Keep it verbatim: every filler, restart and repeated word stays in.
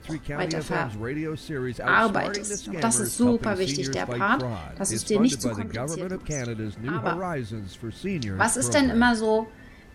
weiter verarbeitest. Und das ist super wichtig, der Part, dass du es dir nicht zu kompliziert machst. Aber was ist denn immer so